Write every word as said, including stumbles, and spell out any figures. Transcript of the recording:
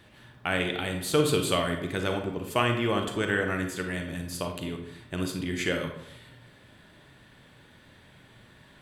I, I am so, so sorry because I want people to find you on Twitter and on Instagram and stalk you and listen to your show.